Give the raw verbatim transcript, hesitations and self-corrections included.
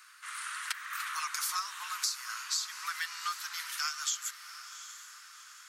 Pel que fa al valencià, simplement no tenim dades